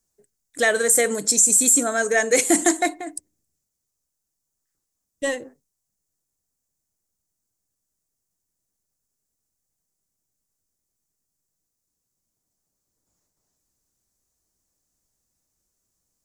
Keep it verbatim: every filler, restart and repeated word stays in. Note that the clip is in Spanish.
Claro, debe ser muchísimo más grande.